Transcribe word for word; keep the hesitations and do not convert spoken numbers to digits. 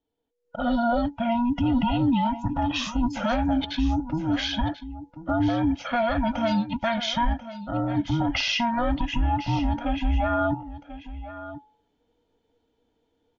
呃，带你点点叶子的蔬菜是有不是？蔬菜呢，它一般是呃不吃呢，就是吃它是让。